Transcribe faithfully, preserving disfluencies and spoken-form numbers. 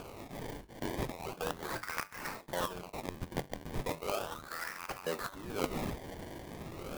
Next year.